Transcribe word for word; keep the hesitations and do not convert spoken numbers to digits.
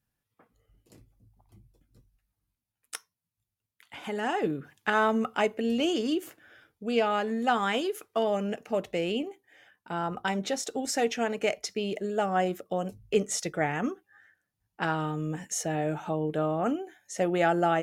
Hello. Um, I believe we are live on Podbean. Um, I'm just also trying to get to be live on Instagram. Um, so hold on. So we are live